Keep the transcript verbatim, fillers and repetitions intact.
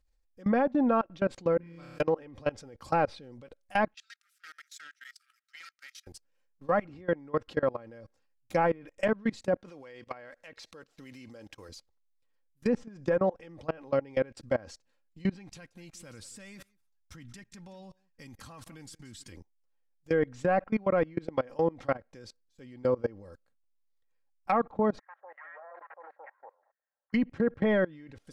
Imagine not just learning dental implants in a classroom, but actually performing surgeries on real patients right here in North Carolina, guided every step of the way by our expert three D mentors. This is dental implant learning at its best, using techniques that are safe, predictable, and confidence boosting. They're exactly what I use in my own practice, so you know they work. Our course we prepare you to